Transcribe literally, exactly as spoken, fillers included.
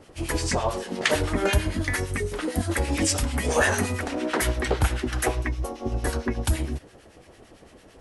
Soft. Get some oil.